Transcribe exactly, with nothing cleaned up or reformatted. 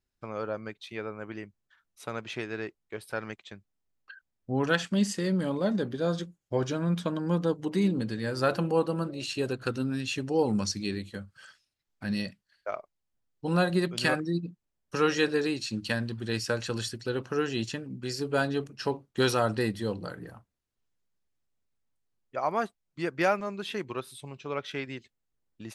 Sana öğrenmek için ya da ne bileyim sana bir şeyleri göstermek için. Uğraşmayı sevmiyorlar da birazcık hocanın tanımı da bu değil midir ya? Zaten bu adamın işi ya da kadının işi bu olması gerekiyor. Hani Ya bunlar gidip ünivers- kendi projeleri için, kendi bireysel çalıştıkları proje için bizi bence çok göz ardı ediyorlar ya. ya ama bir, bir yandan da şey burası sonuç olarak şey değil.